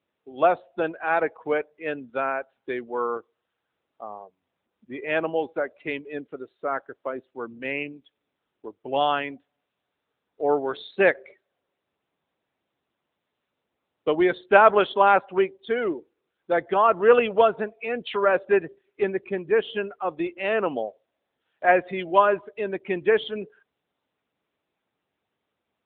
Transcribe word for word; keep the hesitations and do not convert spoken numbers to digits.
less than adequate in that they were, um, the animals that came in for the sacrifice were maimed, were blind, or were sick. But we established last week too that God really wasn't interested in the condition of the animal as he was in the condition